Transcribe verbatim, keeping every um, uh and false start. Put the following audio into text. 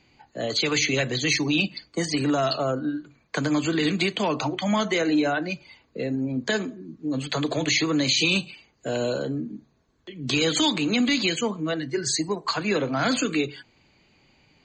제가 쉬야 배수 쉬이 됐지라 단단 가지고 레림디 토 당고 토마데리아 아니 음 가지고 단도 공도 쉬버네 시 계속 개념도 계속 그만에 될 시고 가리어랑 안속에